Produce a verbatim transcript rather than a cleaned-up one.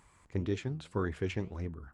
Conditions for efficient labor.